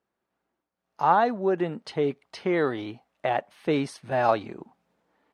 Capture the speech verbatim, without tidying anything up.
I wouldn't take Terry at face value.